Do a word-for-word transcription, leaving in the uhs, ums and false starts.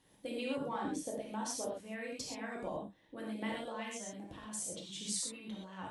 They knew at once that they must look very terrible when they met Eliza in the passage, and she screamed aloud.